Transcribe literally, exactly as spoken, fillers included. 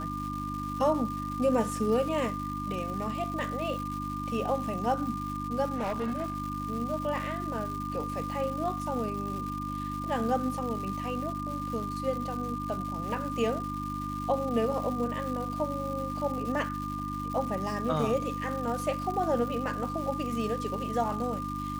Không, nhưng mà sứa nha, để nó hết mặn ấy thì ông phải ngâm ngâm nó với nước nước lã, mà kiểu phải thay nước xong rồi, tức là ngâm xong rồi mình thay nước thường xuyên trong tầm khoảng năm tiếng. Ông nếu mà ông muốn ăn nó không không bị mặn thì ông phải làm như Ờ. thế thì ăn nó sẽ không bao giờ nó bị mặn, nó không có vị gì, nó chỉ có vị giòn thôi.